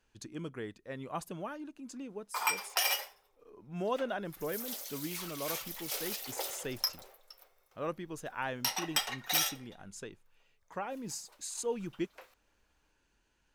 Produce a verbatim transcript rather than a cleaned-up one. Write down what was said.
to immigrate, and you ask them, why are you looking to leave? What's, what's uh, more than unemployment? The reason a lot of people stay is safety. A lot of people say, I'm feeling increasingly unsafe. Crime is so ubiquitous.